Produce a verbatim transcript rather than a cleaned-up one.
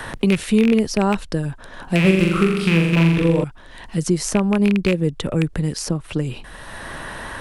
In a few minutes after, I heard the creaking of my door, as if someone endeavoured to open it softly.